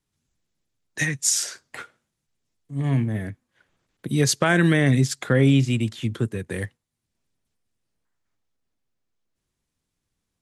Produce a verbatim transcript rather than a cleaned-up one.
That's oh man. But yeah, Spider-Man, it's crazy that you put that there.